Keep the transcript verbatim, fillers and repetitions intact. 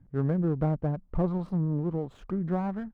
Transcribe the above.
You remember about that puzzlesome little screwdriver?